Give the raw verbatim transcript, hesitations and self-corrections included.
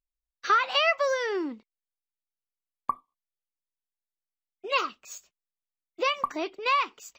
Hot air balloon. Next. Then click Next.